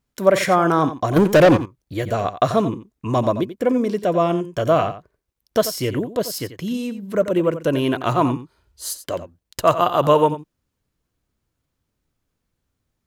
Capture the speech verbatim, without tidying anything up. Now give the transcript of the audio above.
सप्त वर्षाणाम् अनन्तरं यदा अहं मम मित्रं मिलितवान् तदा तस्य रूपस्य तीव्रपरिवर्तनेन अहं स्तब्धः अभवम्।